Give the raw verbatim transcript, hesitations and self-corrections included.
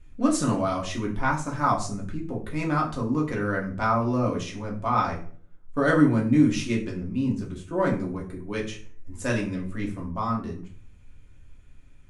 Once in a while she would pass the house, and the people came out to look at her and bow low as she went by, for everyone knew she had been the means of destroying the wicked witch and setting them free from bondage.